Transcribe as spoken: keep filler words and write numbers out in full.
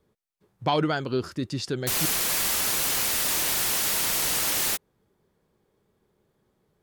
Boudewijnbrug, dit is de Mac.